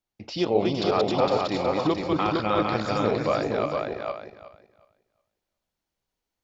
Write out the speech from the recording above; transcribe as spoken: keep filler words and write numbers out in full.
Orientierung trat auf dem Club Aachener Casanova herbei.